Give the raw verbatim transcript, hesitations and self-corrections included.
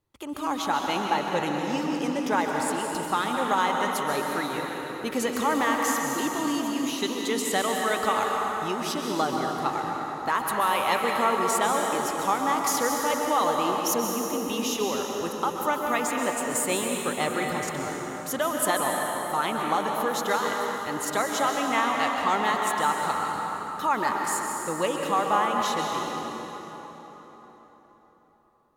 In car shopping by putting you in the driver's seat to find a ride that's right for you. Because at CarMax, we believe you shouldn't just settle for a car. You should love your car. That's why every car we sell is CarMax certified quality, so you can be sure with upfront pricing that's the same for every customer. So don't settle. Find love at first drive and start shopping now at CarMax dot com. CarMax, the way car buying should be.